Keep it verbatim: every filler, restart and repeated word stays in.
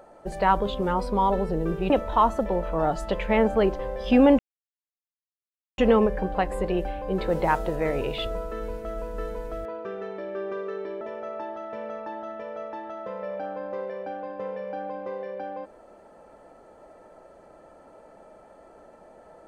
Established mouse models and in vitro, it's possible for us to translate human genomic complexity into adaptive variation.